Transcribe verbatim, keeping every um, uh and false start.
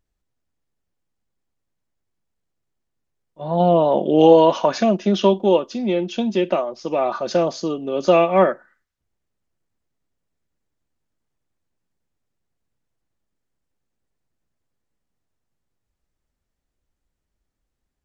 哦，我好像听说过，今年春节档是吧？好像是哪吒二。